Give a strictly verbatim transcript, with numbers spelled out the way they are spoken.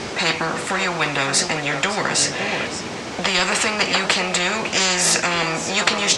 paper for your windows and your doors. The other thing that you can do is um, you can use